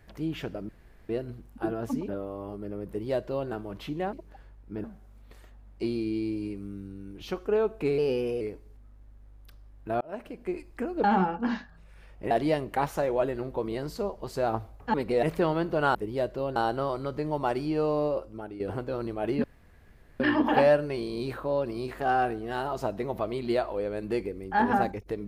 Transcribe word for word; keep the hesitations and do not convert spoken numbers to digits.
Sí, yo también, algo así. Pero me lo metería todo en la mochila. Me- Y mm, yo creo que... La verdad es que, que creo que Ah, estaría en casa igual en un comienzo. O sea, me queda en este momento nada. Sería todo nada. No, no tengo marido, marido, no tengo ni marido, ni mujer, ni hijo, ni hija, ni nada. O sea, tengo familia, obviamente, que me interesa ajá. que estén